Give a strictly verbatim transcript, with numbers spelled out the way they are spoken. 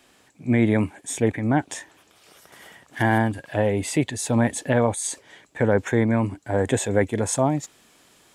medium sleeping mat, and a Seater Summit Eros pillow premium, uh, just a regular size.